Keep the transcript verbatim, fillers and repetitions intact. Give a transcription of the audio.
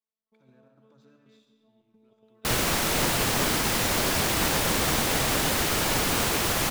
Calderar paseos y la fotografía.